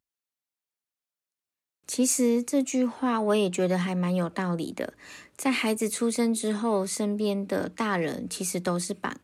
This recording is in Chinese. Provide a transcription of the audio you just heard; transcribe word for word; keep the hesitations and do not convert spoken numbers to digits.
其实这句话我也觉得还蛮有道理的。在孩子出生之后，身边的大人其实都是榜